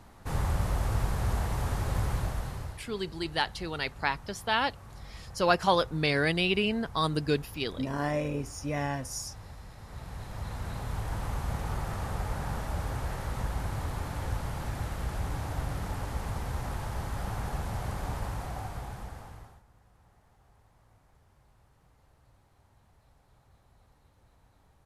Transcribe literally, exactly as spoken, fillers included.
Truly believe that too when I practice that. So I call it marinating on the good feeling. Nice, yes.